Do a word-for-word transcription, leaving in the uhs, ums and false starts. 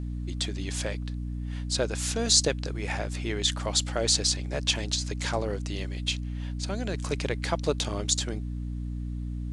to the effect. So the first step that we have here is cross-processing. That changes the color of the image. So I'm going to click it a couple of times to